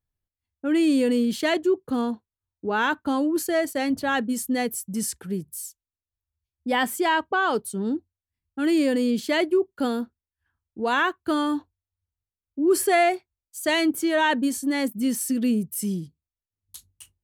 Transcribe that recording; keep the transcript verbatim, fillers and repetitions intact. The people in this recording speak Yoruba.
Rin ìrìn ìṣẹ́jú kan, wà á kan Wuse Central Business District. Yà sí apá ọ̀tún, rin ìrìn ìṣẹ́jú kan, wà á kan Wuse Central Business District.